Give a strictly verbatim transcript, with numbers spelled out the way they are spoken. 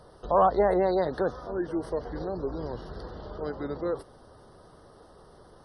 All right, yeah, yeah, yeah, good. I need your fucking number, don't I? I've been a bit...